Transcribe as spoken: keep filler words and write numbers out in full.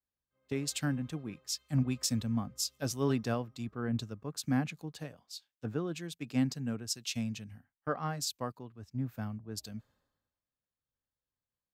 Days turned into weeks, and weeks into months. As Lily delved deeper into the book's magical tales, the villagers began to notice a change in her. Her eyes sparkled with newfound wisdom.